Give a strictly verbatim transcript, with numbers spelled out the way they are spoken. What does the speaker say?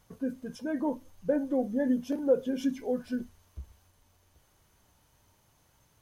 artystycznego będą mieli czym nacieszyć oczy.